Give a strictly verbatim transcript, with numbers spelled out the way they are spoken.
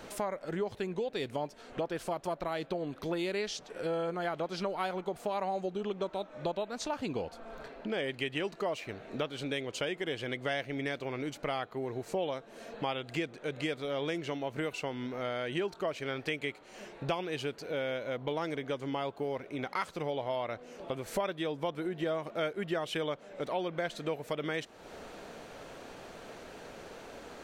Voor richting God is, want dat dit voor twee, drie ton kleer is. Uh, nou ja, dat is nou eigenlijk op voorhand wel duidelijk dat dat, dat, dat net slag in God. Nee, het gaat yield kosten. Dat is een ding wat zeker is. En ik weig je net aan een uitspraak over hoe volle. Maar het gaat, het gaat linksom of rechtsom uh, yield kosten. En dan denk ik, dan is het uh, belangrijk dat we met elkaar in de achterholen houden. Dat we voor het yield wat we uitjagen zullen het allerbeste doen voor de meeste.